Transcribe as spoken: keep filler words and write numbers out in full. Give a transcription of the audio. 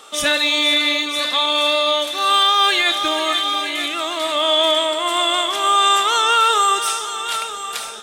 سرین آقای دنیاست